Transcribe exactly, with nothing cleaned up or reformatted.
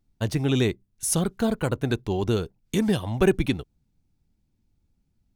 രാജ്യങ്ങളിലെ സർക്കാർ കടത്തിന്റെ തോത് എന്നെ അമ്പരപ്പിക്കുന്നു.